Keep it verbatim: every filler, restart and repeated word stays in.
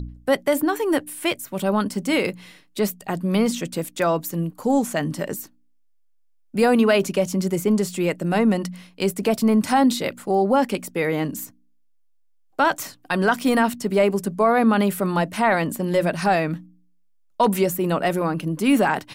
But there's nothing that fits what I want to do, just administrative jobs and call centres. The only way to get into this industry at the moment is to get an internship or work experience. But I'm lucky enough to be able to borrow money from my parents and live at home. Obviously not everyone can do that,